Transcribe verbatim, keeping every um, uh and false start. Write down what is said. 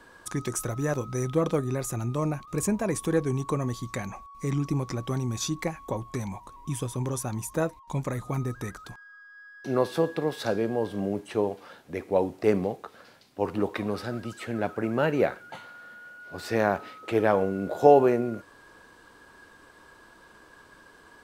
Escrito extraviado de Eduardo Aguilar Sarandona presenta la historia de un ícono mexicano, el último tlatoani mexica, Cuauhtémoc, y su asombrosa amistad con Fray Juan de Tecto. Nosotros sabemos mucho de Cuauhtémoc por lo que nos han dicho en la primaria. O sea, que era un joven